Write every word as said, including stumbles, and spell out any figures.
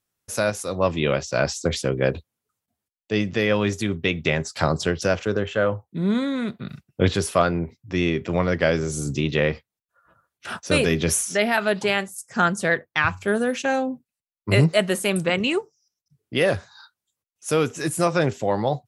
S S. I love U S S. They're so good. They they always do big dance concerts after their show, mm. which is fun. The the one of the guys is a D J, so Wait, they just they have a dance concert after their show mm-hmm. at, at the same venue. Yeah, so it's it's nothing formal.